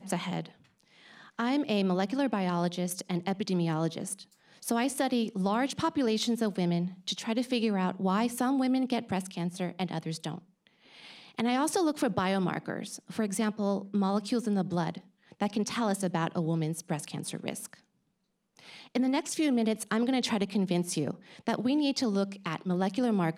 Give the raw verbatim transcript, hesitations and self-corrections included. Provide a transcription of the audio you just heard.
ahead. I'm a molecular biologist and epidemiologist, so I study large populations of women to try to figure out why some women get breast cancer and others don't. And I also look for biomarkers, for example, molecules in the blood that can tell us about a woman's breast cancer risk. In the next few minutes, I'm going to try to convince you that we need to look at molecular markers